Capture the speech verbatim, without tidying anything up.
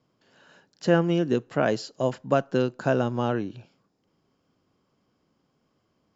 tell me the price of Butter Calamari